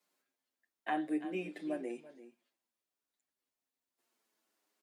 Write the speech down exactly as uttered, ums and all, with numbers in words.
and we need money.